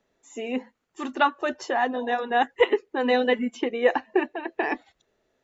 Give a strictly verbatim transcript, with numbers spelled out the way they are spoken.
Sì, purtroppo c'è, non è una, non è una diceria.